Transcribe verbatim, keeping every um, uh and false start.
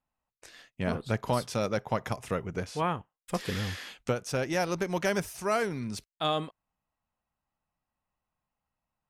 Yeah, oh, they're quite uh, they're quite cutthroat with this. Wow, fucking hell! But uh, yeah, a little bit more Game of Thrones. Um,